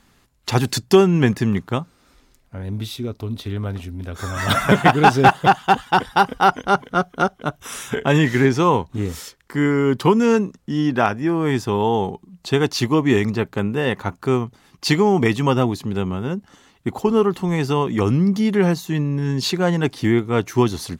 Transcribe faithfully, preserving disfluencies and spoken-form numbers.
자주 듣던 멘트입니까? 아, 엠비씨가 돈 제일 많이 줍니다. 그나마. 그러세요? 아니 그래서 예. 그 저는 이 라디오에서 제가 직업이 여행 작가인데 가끔 지금은 매주마다 하고 있습니다만은 이 코너를 통해서 연기를 할 수 있는 시간이나 기회가 주어졌을